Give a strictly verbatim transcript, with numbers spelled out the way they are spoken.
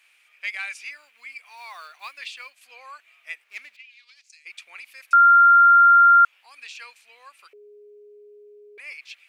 Hey guys, here we are on the show floor at Imaging U S A twenty fifteen. On the show floor for H